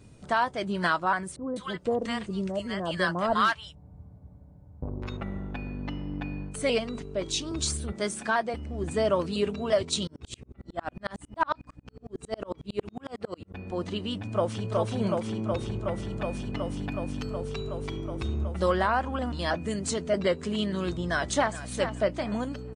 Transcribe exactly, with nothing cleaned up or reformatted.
Tate din avansul puternic din Edina de Mari. Sent pe cinci sute scade cu zero virgulă cinci, iar Nasdaq cu zero virgulă doi, potrivit profi profi profi profi profi profi profi profi profi profi profi. Dolarul îmi adâncete declinul din această săptămână,